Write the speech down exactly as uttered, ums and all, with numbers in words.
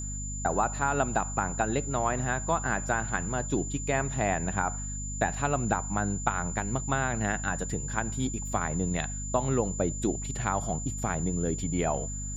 แต่ว่าถ้าลำดับต่างกันเล็กน้อยนะฮะก็อาจจะหันมาจูบที่แก้มแทนนะครับแต่ถ้าลำดับมันต่างกันมากๆนะฮะอาจจะถึงขั้นที่อีกฝ่ายนึงเนี่ยต้องลงไปจูบที่เท้าของอีกฝ่ายนึงเลยทีเดียว